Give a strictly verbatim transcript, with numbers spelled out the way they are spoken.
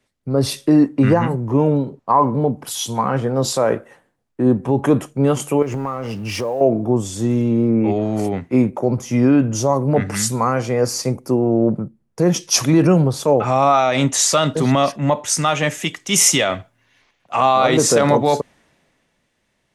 Mas eh, e há Uhum. algum, alguma personagem, não sei, eh, pelo que eu te conheço, tu és mais de jogos e, Ou. e conteúdos, alguma Uhum. personagem assim que tu tens de escolher uma só. Ah, interessante. Tens Uma, de... uma personagem fictícia. Ah, Olha, isso até é uma pode boa. ser.